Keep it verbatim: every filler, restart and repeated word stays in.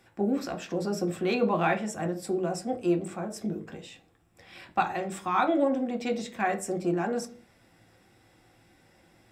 Berufsabschlusses im Pflegebereich ist eine Zulassung ebenfalls möglich. Bei allen Fragen rund um die Tätigkeit sind die Landes